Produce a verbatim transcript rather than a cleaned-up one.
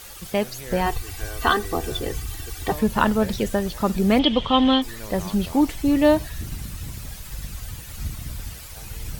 Selbstwert verantwortlich ist. Dafür verantwortlich ist, dass ich Komplimente bekomme, dass ich mich gut fühle.